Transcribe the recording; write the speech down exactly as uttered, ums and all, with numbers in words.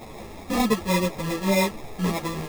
Not the greatest of the world, not